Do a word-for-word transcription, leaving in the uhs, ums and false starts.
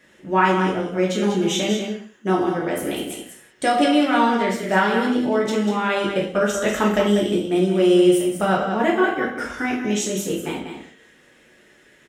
why the original mission no longer resonates. Don't get me wrong, there's value in the origin why, it burst the company in many ways, but what about your current mission statement?